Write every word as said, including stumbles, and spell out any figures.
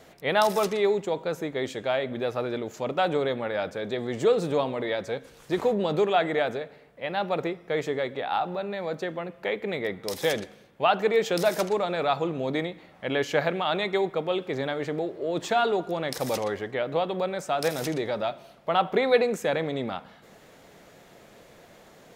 એના ઉપરથી એવું ચોક્કસથી કહી શકાય એકબીજા સાથે જેટલું ફરતા જોરે મળ્યા છે, જે વિઝ્યુઅલ્સ જોવા મળી રહ્યા છે, જે ખૂબ મધુર લાગી રહ્યા છે, એના પરથી કહી શકાય કે આ બંને વચ્ચે પણ કંઈક ને કંઈક તો છે જ. વાત કરીએ શ્રદ્ધા કપૂર અને રાહુલ મોદીની, એટલે શહેરમાં અનેક એવું કપલ કે જેના વિશે બહુ ઓછા લોકોને ખબર હોય છે કે અથવા તો બંને સાથે નથી દેખાતા, પણ આ પ્રી વેડિંગ સેરેમનીમાં